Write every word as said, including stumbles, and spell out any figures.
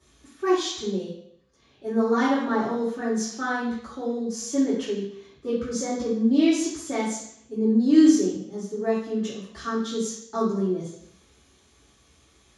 fresh to me. In the light of my old friend's fine, cold symmetry, they presented mere success in amusing as the refuge of conscious ugliness.